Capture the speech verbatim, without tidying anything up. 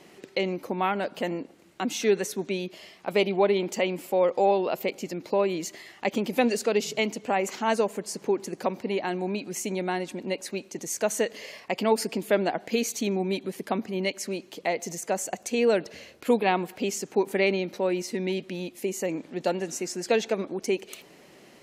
in Kilmarnock, and I'm sure this will be a very worrying time for all affected employees. I can confirm that Scottish Enterprise has offered support to the company and will meet with senior management next week to discuss it. I can also confirm that our PACE team will meet with the company next week uh, to discuss a tailored programme of PACE support for any employees who may be facing redundancy. So the Scottish Government will take